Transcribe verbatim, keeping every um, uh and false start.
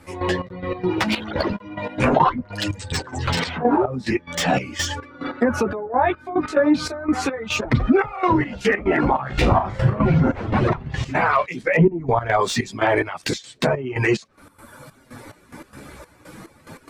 How's it taste? It's a delightful taste sensation. No eating in my bathroom. Now, if anyone else is man enough to stay in this